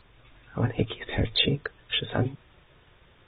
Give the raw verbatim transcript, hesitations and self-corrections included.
when he kissed her cheek, she said,